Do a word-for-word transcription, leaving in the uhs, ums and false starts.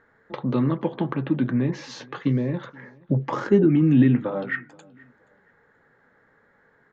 d'un important plateau de gneiss primaire où prédomine l'élevage.